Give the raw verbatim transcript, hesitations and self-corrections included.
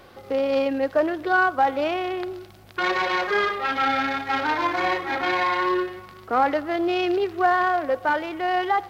Pe că nu doit valer. Quand le venait m'y voir, le parler, le la